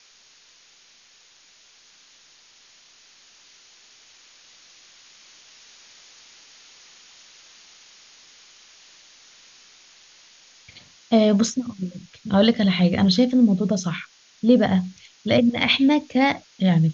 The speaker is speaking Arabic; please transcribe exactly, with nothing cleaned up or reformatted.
آه بصي، هقول لك هقول لك على حاجه. انا شايفه ان الموضوع ده صح. ليه بقى؟ لان احنا ك يعني